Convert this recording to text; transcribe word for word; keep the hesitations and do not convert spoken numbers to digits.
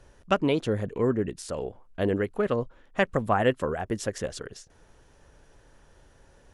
But nature had ordered it so, and in requital had provided for rapid successors.